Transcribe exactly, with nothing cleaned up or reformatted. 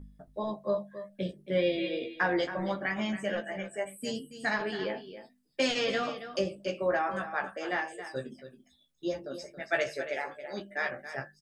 tampoco, este, hablé con otra agencia, la otra agencia sí sabía, pero este, cobraban aparte de la asesoría. Y entonces me pareció que era muy caro, o sea,